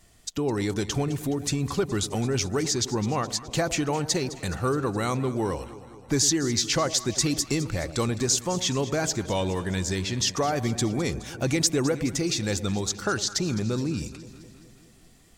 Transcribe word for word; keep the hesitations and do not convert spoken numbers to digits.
Story of the twenty fourteen Clippers owner's racist remarks captured on tape and heard around the world. The series charts the tape's impact on a dysfunctional basketball organization striving to win against their reputation as the most cursed team in the league.